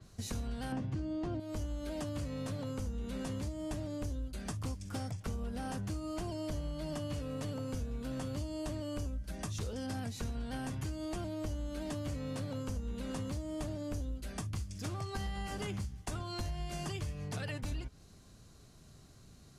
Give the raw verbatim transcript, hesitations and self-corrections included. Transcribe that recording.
Coca-Cola tu, Coca-Cola tu, Shola Shola tu, tu meri, tu meri, अरे दिल